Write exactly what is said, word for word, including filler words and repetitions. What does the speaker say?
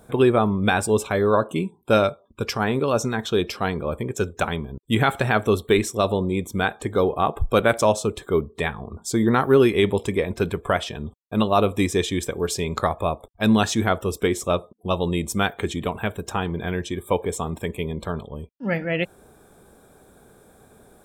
I believe um, Maslow's hierarchy, the, the triangle isn't actually a triangle. I think it's a diamond. You have to have those base level needs met to go up, but that's also to go down. So you're not really able to get into depression and a lot of these issues that we're seeing crop up unless you have those base le- level needs met because you don't have the time and energy to focus on thinking internally. Right, right.